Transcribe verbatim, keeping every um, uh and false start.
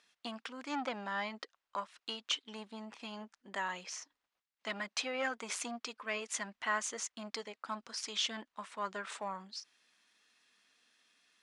including the mind of each living thing, dies. The material disintegrates and passes into the composition of other forms.